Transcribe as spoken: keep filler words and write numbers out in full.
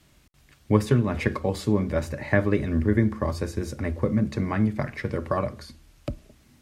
Western Electric also invested heavily in improving processes and equipment to manufacture their products.